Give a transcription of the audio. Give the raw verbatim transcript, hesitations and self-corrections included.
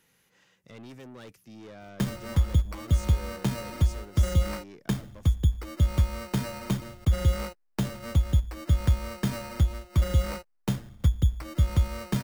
And even like the, uh, the demonic monster that you sort of see uh,